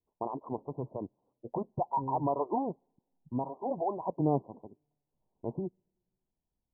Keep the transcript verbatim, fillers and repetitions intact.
وانا عندي خمستاشر سنه، وكنت مرعوب مرعوب اقول لحد ان انا اشرب سجاير. ماشي؟